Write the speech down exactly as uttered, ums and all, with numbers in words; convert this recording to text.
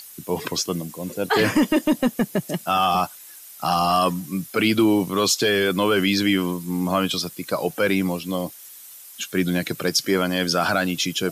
po poslednom koncerte. A, a prídu proste nové výzvy, hlavne čo sa týka opery, možno už prídu nejaké predspievanie v zahraničí, čo je